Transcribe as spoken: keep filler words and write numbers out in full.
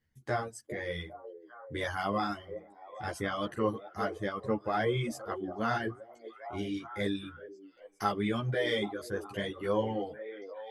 que viajaban hacia otro, hacia otro país a jugar y el avión de ellos se estrelló